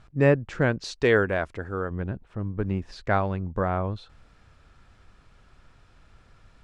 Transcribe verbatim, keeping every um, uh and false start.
Ned Trent stared after her a minute from beneath scowling brows.